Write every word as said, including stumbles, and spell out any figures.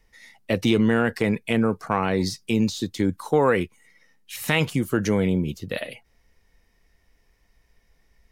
at the American Enterprise Institute. Corey, thank you for joining me today.